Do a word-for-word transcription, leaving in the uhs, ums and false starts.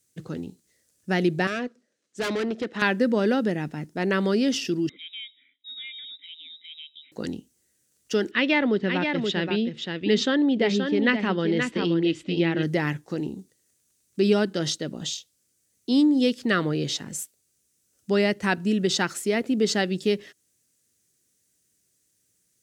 کنی. ولی بعد زمانی که پرده بالا برود و نمایش شروع کنی. چون اگر متوقف شوی نشان می دهی که نتوانسته این یکدیگر را درک کنیم. به یاد داشته باش. این یک نمایش است. باید تبدیل به شخصیتی بشوی که